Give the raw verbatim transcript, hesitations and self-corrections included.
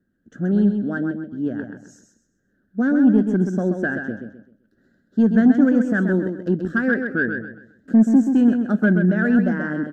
twenty-one years. While he did some soul-searching, he eventually assembled a pirate crew consisting of a merry band